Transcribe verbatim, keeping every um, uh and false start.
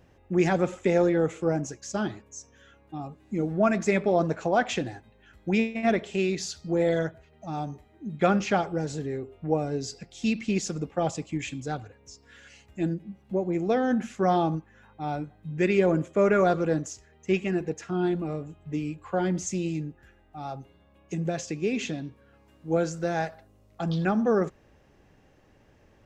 we have a failure of forensic science. Uh, you know, one example on the collection end, we had a case where um, gunshot residue was a key piece of the prosecution's evidence. And what we learned from uh, video and photo evidence taken at the time of the crime scene um, investigation was that a number of